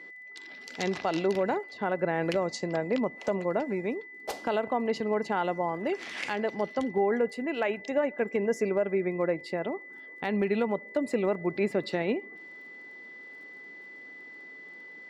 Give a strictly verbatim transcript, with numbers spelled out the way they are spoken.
And పళ్ళు కూడా చాలా గ్రాండ్గా వచ్చిందండి. మొత్తం కూడా వీవింగ్ కలర్ కాంబినేషన్ కూడా చాలా బాగుంది. అండ్ మొత్తం గోల్డ్ వచ్చింది, లైట్గా ఇక్కడ కింద సిల్వర్ వీవింగ్ కూడా ఇచ్చారు. అండ్ మిడిల్లో మొత్తం సిల్వర్ బుటీస్ వచ్చాయి.